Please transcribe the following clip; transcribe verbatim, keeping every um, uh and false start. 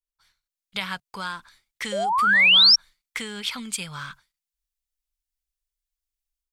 라합과 그 부모와 그 형제와